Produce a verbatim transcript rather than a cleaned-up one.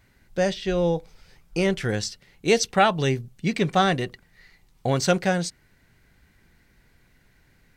special interest, it's probably, you can find it on some kind of